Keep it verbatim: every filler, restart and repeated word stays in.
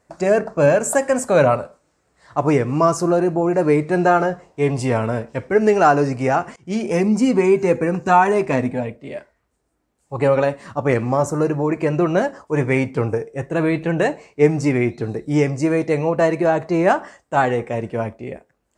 Metre per second square ആണ്. അപ്പോൾ M മാസുള്ള ഒരു ബോഡിയുടെ വെയിറ്റ് എന്താണ്? എം ജി ആണ്. എപ്പോഴും നിങ്ങൾ ആലോചിക്കുക, ഈ എം ജി വെയിറ്റ് എപ്പോഴും താഴേക്കായിരിക്കും ആക്ട് ചെയ്യുക. ഓക്കെ മക്കളെ, അപ്പോൾ എം മാസുള്ള ഒരു ബോഡിക്ക് എന്തുണ്ട്? ഒരു വെയിറ്റ് ഉണ്ട്. എത്ര വെയിറ്റ് ഉണ്ട്? എം ജി വെയിറ്റ് ഉണ്ട്. ഈ എം ജി വെയിറ്റ് എങ്ങോട്ടായിരിക്കും ആക്ട് ചെയ്യുക? താഴേക്കായിരിക്കും ആക്ട് ചെയ്യുക.